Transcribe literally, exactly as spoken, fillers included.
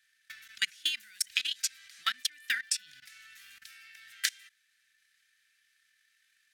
with Hebrews eight, one through thirteen.